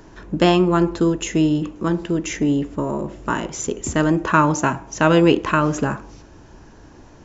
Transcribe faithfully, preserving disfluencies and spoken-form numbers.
bank one two three one two three four five six seven tiles ah seven red tiles lah